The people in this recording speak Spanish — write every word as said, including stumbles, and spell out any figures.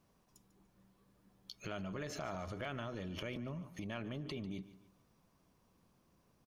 La nobleza afgana del reino finalmente invitó a Abd al-Rahman a unirse a ellos.